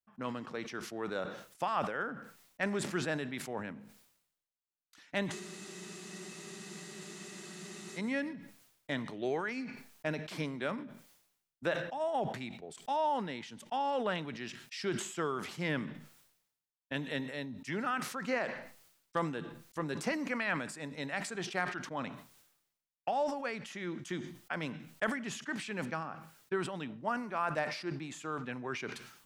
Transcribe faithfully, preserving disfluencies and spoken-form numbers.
nomenclature for the Father, and was presented before him. And dominion and glory and a kingdom that all peoples, all nations, all languages should serve him. And, and, and do not forget, from the, from the Ten Commandments in, in Exodus chapter twenty, all the way to, to, I mean, every description of God, there is only one God that should be served and worshiped.